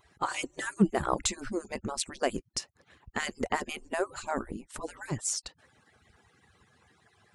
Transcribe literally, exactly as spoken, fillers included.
I know now to whom it must relate, and am in no hurry for the rest.